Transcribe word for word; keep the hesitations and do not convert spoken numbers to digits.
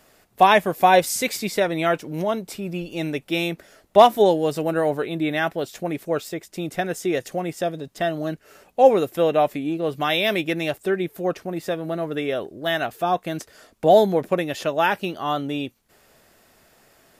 five for five, sixty-seven yards, one T D in the game. Buffalo was a winner over Indianapolis, twenty-four sixteen. Tennessee, a twenty-seven to ten win over the Philadelphia Eagles. Miami getting a thirty-four twenty-seven win over the Atlanta Falcons. Baltimore putting a shellacking on the